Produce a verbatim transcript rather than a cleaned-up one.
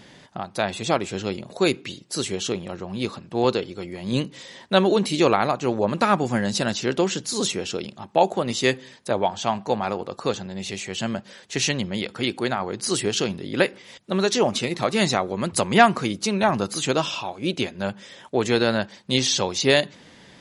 啊，在学校里学摄影会比自学摄影要容易很多的一个原因。那么问题就来了，就是我们大部分人现在其实都是自学摄影啊，包括那些在网上购买了我的课程的那些学生们，其实你们也可以归纳为自学摄影的一类。那么在这种前提条件下，我们怎么样可以尽量的自学的好一点呢？我觉得呢，你首先